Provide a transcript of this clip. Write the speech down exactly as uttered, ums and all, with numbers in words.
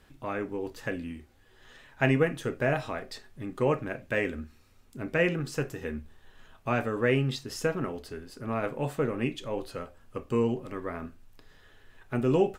I will tell you. And he went to a bare height, and God met Balaam. And Balaam said to him, I have arranged the seven altars, and I have offered on each altar a bull and a ram. And the Lord